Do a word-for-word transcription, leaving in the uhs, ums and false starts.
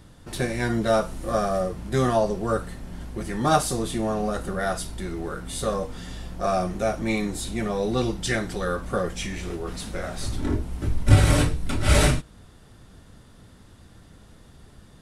To end up uh, doing all the work with your muscles, you want to let the rasp do the work. So um, that means, you know, a little gentler approach usually works best.